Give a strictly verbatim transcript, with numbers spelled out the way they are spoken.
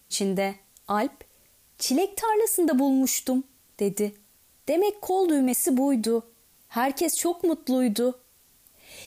içinde. Alp, çilek tarlasında bulmuştum dedi. Demek kol düğmesi buydu. Herkes çok mutluydu.